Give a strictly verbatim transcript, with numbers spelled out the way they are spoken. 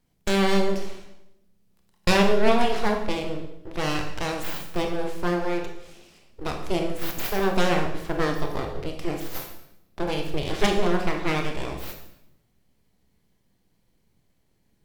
And I'm really hoping that as they move forward, that things settle down for both of them, because, believe me, I know how hard it is.